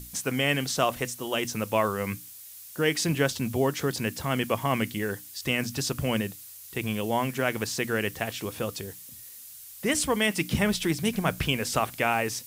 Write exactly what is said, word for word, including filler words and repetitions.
the man himself hits the lights in the barroom. Gregson, dressed in board shorts and a Tommy Bahama gear, stands disappointed, taking a long drag of a cigarette attached to a filter. This romantic chemistry is making my penis soft, guys.